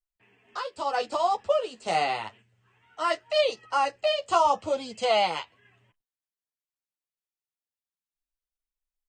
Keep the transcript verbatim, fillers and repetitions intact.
I thought I saw a putty tat. I think I think saw a putty tat.